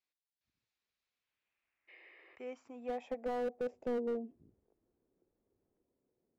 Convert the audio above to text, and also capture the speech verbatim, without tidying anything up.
песня я шагаю по столу